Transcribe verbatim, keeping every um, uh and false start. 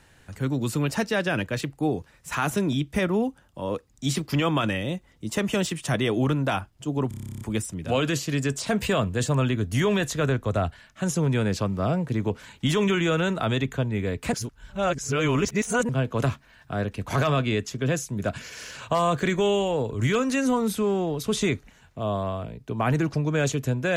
결국 우승을 차지하지 않을까 싶고 사 승 이 패로 어, 이십구 년 만에 이 챔피언십 자리에 오른다 쪽으로 보겠습니다. 월드시리즈 챔피언, 내셔널리그 뉴욕 매치가 될 거다. 한승훈 위원의 전망, 그리고 이종률 위원은 아메리칸 리그의 캡스를 올릴 거다. 아, 이렇게 과감하게 예측을 했습니다. 아, 그리고 류현진 선수 소식 어, 또 많이들 궁금해하실 텐데